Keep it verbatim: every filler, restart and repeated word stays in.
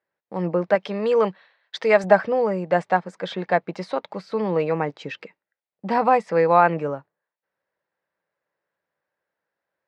Он был таким милым, что я вздохнула и, достав из кошелька пятисотку, сунула ее мальчишке. «Давай своего ангела».